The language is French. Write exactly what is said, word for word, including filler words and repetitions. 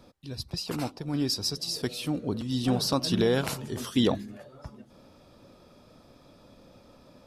Il a spécialement témoigné sa satisfaction aux divisions Saint-Hilaire et Friant.